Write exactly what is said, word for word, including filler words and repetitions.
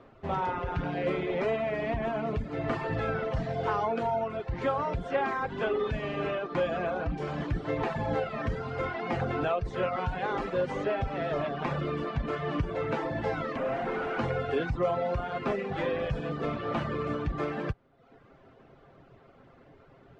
My hand, I wanna contact the living. Not sure I understand this role I've been given.